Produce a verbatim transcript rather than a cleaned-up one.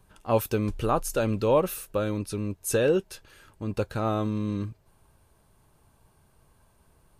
auf dem Platz da im Dorf bei unserem Zelt und da kam